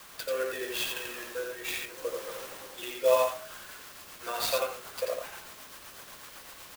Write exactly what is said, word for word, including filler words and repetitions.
third edition Indonesia Liga Nusantara.